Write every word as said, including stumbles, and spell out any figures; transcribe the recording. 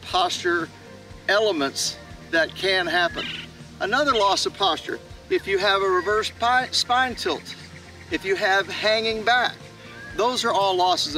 posture elements that can happen. Another loss of posture, if you have a reverse spine tilt, if you have hanging back, those are all losses